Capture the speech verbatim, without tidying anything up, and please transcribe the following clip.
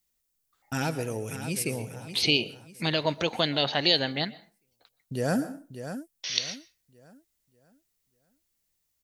Ah, pero buenísimo. Sí, me lo compré cuando salió también. ¿Ya? ¿Ya? ¿Ya?